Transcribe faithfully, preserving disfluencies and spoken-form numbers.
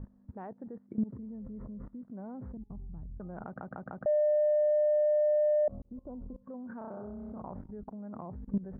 Leiter des Immobilienwesens Hübner sind auch weitere Ak- Ak- Ak- Diese Entwicklung hat Auswirkungen auf Investitionen.